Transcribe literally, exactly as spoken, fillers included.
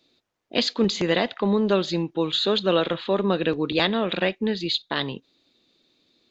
És considerat com un dels impulsors de la reforma gregoriana als regnes hispànics.